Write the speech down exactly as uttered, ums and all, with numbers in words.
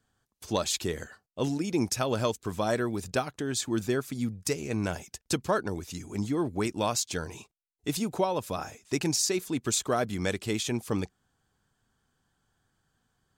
PlushCare, a leading telehealth provider with doctors who are there for you day and night to partner with you in your weight loss journey. If you qualify, they can safely prescribe you medication from the